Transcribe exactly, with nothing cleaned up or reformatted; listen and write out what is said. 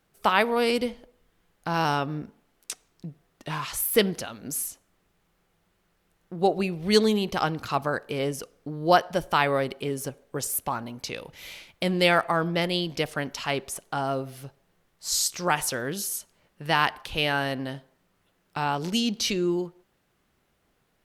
thyroid um, uh, symptoms, what we really need to uncover is what the thyroid is responding to. And there are many different types of stressors that can uh, lead to